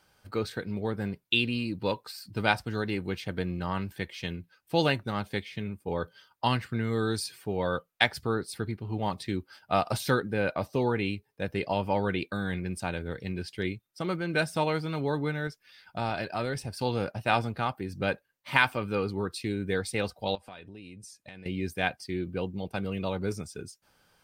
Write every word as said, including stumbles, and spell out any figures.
Ghost written more than eighty books, the vast majority of which have been nonfiction, full-length nonfiction for entrepreneurs, for experts, for people who want to uh, assert the authority that they all have already earned inside of their industry. Some have been bestsellers and award winners, uh, and others have sold a, a thousand copies, but half of those were to their sales qualified leads, and they use that to build multi-million dollar businesses.